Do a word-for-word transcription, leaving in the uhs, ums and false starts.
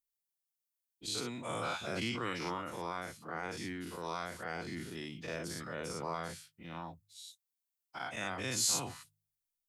Some uh, deeper enjoyment for life, gratitude for life, gratitude for the depths and credit of life. You know, I, and I've been so